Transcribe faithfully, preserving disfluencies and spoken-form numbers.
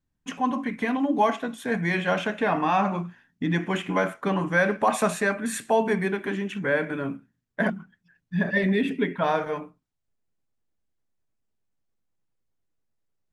quando o pequeno não gosta de cerveja, acha que é amargo, e depois que vai ficando velho, passa a ser a principal bebida que a gente bebe, né? É, é inexplicável.